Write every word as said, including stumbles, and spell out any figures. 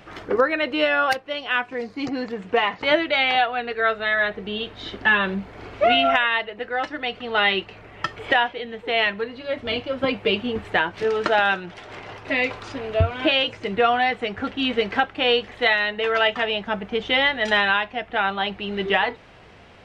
We're gonna do a thing after and see whose is best. The other day when the girls and I were at the beach, um, we had, the girls were making like stuff in the sand. What did you guys make? It was like baking stuff. It was um, cakes and donuts. Cakes and donuts and cookies and cupcakes, and they were like having a competition, and then I kept on like being the judge.